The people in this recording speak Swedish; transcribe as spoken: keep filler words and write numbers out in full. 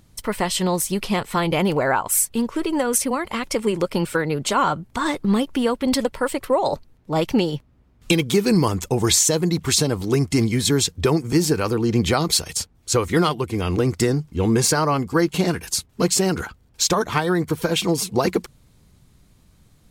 Professionals you can't find anywhere else, including those who aren't actively looking for a new job, but might be open to the perfect role, like me. In a given month, over seventy percent of LinkedIn users don't visit other leading job sites. So if you're not looking on LinkedIn, you'll miss out on great candidates, like Sandra. Start hiring professionals like a...